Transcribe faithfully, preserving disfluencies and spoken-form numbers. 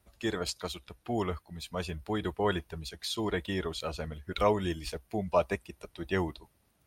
Kirvest kasutab puulõhkumismasin puidu poolitamiseks suure kiiruse asemel hüdraulilise pumba tekitatud jõudu.